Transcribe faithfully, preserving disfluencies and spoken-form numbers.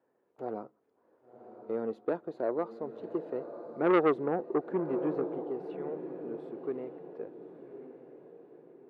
Voilà. Et on espère que ça va avoir son petit effet. Malheureusement, aucune des deux applications ne se connecte.